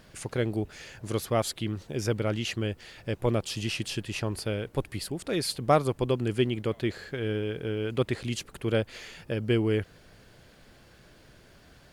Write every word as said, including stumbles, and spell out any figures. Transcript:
W okręgu wrocławskim zebraliśmy ponad trzydzieści trzy tysiące podpisów. To jest bardzo podobny wynik do tych, do tych liczb, które były